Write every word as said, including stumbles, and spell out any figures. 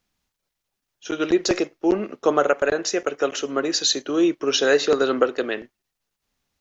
S'utilitza aquest punt com a referència perquè el submarí se situï i procedeixi al desembarcament.